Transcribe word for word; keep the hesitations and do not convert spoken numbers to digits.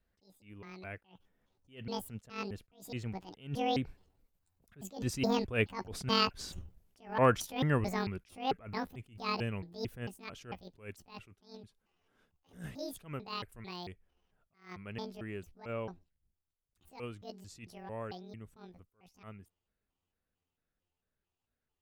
P C linebacker. He had missed some time in his preseason with an injury. It was good to see him play a couple snaps. Gerard Stringer was on the trip. I don't think he got in on defense. Not sure if he played special teams. He's coming back from a um, an injury as well. So it was good to see Gerard in uniform for the first time this